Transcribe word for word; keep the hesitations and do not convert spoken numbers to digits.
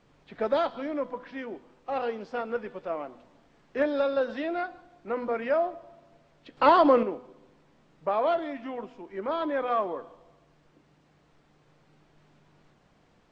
چې کدا خویونه پکښې وو هغه انسان نه دی په تاوان کې الا الذین نمبر یو چې آمنو باور یې جوړ شو ایمان یې راوړ